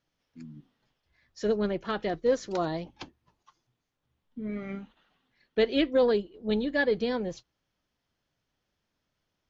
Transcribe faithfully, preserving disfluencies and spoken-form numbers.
Mm. So that when they popped out this way, mm. but it really, when you got it down this